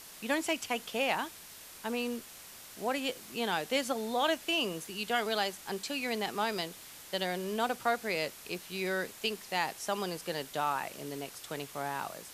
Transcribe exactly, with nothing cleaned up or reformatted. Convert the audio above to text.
You don't say take care. I mean, what are you, you know, there's a lot of things that you don't realise until you're in that moment that are not appropriate if you think that someone is going to die in the next twenty-four hours.